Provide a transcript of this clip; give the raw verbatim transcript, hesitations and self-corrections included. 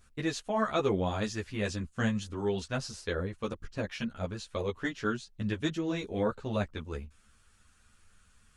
It is far otherwise if he has infringed the rules necessary for the protection of his fellow creatures, individually or collectively.